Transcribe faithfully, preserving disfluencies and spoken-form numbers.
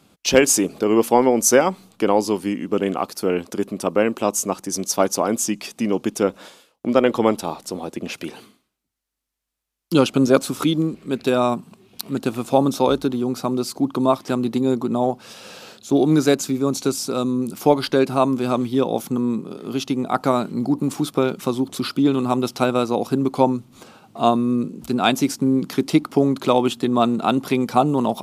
Chelsea, darüber freuen wir uns sehr, genauso wie über den aktuell dritten Tabellenplatz nach diesem zwei zu eins Sieg. Dino, bitte um deinen Kommentar zum heutigen Spiel. Ja, ich bin sehr zufrieden mit der, mit der Performance heute. Die Jungs haben das gut gemacht, sie haben die Dinge genau so umgesetzt, wie wir uns das ähm, vorgestellt haben. Wir haben hier auf einem richtigen Acker einen guten Fußball versucht zu spielen und haben das teilweise auch hinbekommen. Ähm, den einzigsten Kritikpunkt, glaube ich, den man anbringen kann und auch